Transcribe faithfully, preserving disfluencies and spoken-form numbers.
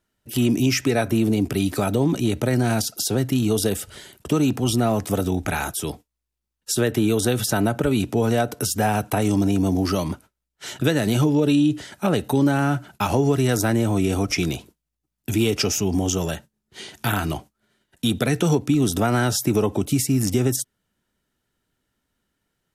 Takým inšpiratívnym príkladom je pre nás svätý Jozef, ktorý poznal tvrdú prácu. Svätý Jozef sa na prvý pohľad zdá tajomným mužom. Veľa nehovorí, ale koná a hovoria za neho jeho činy. Vie, čo sú mozole. Áno, i preto ho Pius dvanásty v roku tisícdeväťsto